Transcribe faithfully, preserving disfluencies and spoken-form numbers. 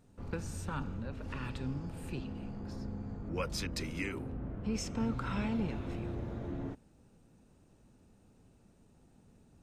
The son of Adam Phoenix. What's it to you? He spoke highly of you.